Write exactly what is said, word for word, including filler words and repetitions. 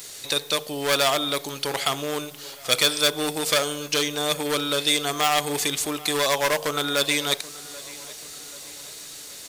تتقوا ولعلكم ترحمون فكذبوه فأنجيناه والذين معه في الفلك وأغرقنا الذين